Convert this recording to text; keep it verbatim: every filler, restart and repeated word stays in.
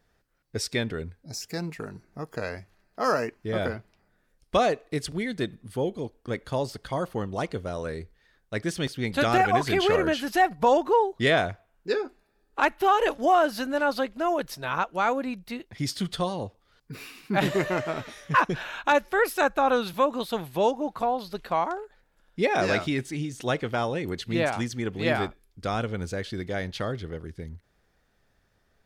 Eskendron. Eskendron. Okay. All right. Yeah. Okay. But it's weird that Vogel like calls the car for him like a valet. Like this makes me think so Donovan that, okay, is in charge. Okay, wait a minute. Is that Vogel? Yeah. Yeah. I thought it was, and then I was like, no, it's not. Why would he do? He's too tall. At first, I thought it was Vogel. So Vogel calls the car? Yeah, yeah. like he, it's, he's like a valet, which means yeah. leads me to believe yeah. that Donovan is actually the guy in charge of everything.